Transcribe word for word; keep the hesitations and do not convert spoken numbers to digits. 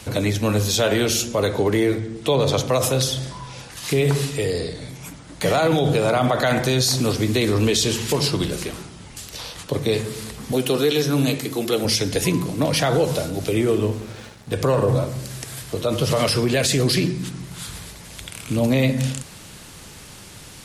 Mecanismos necesarios para cubrir todas as prazas que eh, quedaron ou quedarán vacantes nos vindeiros meses por xubilación. Porque moitos deles non é que cumplen os sesenta e cinco, non, xa agotan o período de prórroga. Por tanto, se van a xubilar sí ou sí. Non é